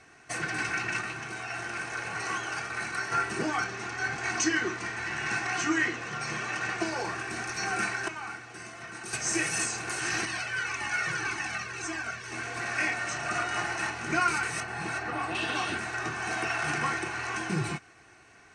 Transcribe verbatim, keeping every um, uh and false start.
One, two, three, four, five, six, seven, eight, nine. Come on, come on.